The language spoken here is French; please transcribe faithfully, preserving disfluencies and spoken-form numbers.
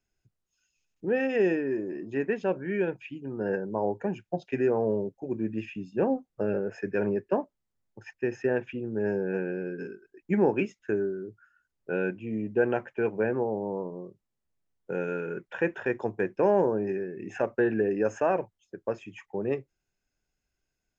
Mais j'ai déjà vu un film euh, marocain, je pense qu'il est en cours de diffusion euh, ces derniers temps. Donc, C'était, c'est un film euh, humoriste euh, euh, du, d'un acteur vraiment euh, très très compétent. Et il s'appelle Yassar, je ne sais pas si tu connais.